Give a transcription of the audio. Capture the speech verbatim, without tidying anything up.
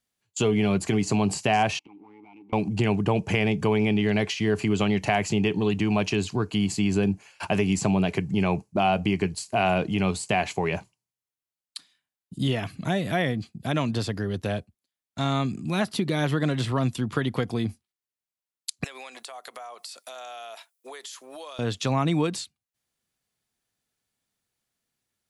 So, you know, it's going to be someone's stash. Don't worry about it. Don't, you know, don't panic going into your next year. If he was on your tax and he didn't really do much his rookie season, I think he's someone that could, you know, uh, be a good, uh, you know, stash for you. Yeah, I, I, I don't disagree with that. Um, last two guys, we're going to just run through pretty quickly that we wanted to talk about, uh, which was Jelani Woods.